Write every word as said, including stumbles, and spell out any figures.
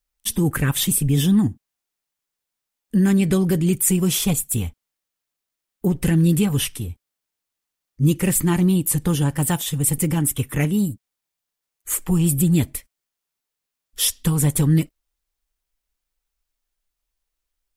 что укравший себе жену. Но недолго длится его счастье. Утром ни девушки, ни красноармейца, тоже оказавшегося цыганских кровей, в поезде нет. Что за темный